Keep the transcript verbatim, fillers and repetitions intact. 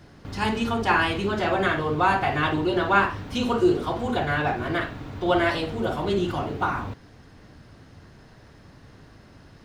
ใช่พี่เข้าใจพี่เข้าใจว่านาโดนว่าแต่นาดูด้วยนะว่าที่คนอื่นเขาพูดกับนาแบบนั้นอ่ะตัวนาเองพูดกับเขาไม่ดีก่อนหรือเปล่า